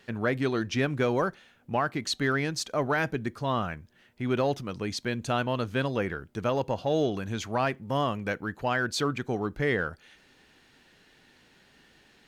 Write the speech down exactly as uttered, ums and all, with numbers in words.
And regular gym goer, Mark experienced a rapid decline. He would ultimately spend time on a ventilator, develop a hole in his right lung that required surgical repair.